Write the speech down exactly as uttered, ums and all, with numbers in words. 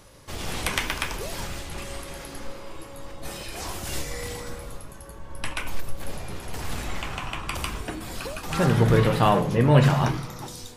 看你不回头杀我，没梦想啊！